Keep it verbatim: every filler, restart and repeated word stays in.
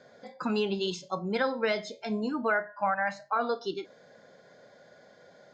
communities of Middle Ridge and Newburgh Corners are located